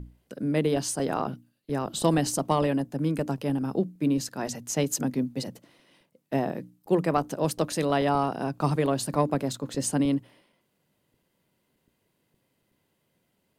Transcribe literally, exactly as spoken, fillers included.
mediassa ja, ja somessa paljon, että minkä takia nämä uppiniskaiset seitsemänkymppiset äh, kulkevat ostoksilla ja äh, kahviloissa, kauppakeskuksissa, niin